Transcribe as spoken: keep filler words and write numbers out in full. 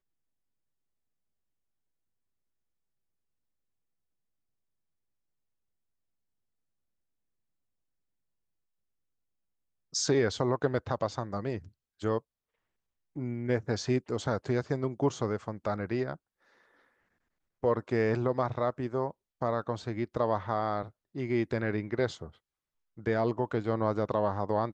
Sí, eso es lo que me está pasando a mí. Yo necesito, o sea, estoy haciendo un curso de fontanería porque es lo más rápido para conseguir trabajar y, y tener ingresos de algo que yo no haya trabajado antes.